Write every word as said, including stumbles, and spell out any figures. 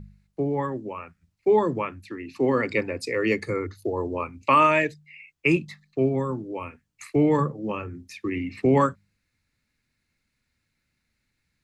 four one four one three four. Again, that's area code four one five, eight four one, four one three four.